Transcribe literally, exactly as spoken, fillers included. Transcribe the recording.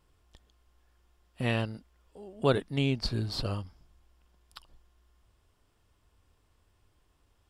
And what it needs is um,